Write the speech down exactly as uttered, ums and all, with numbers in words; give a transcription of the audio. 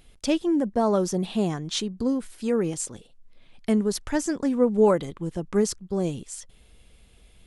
Taking the bellows in hand, she blew furiously, and was presently rewarded with a brisk blaze.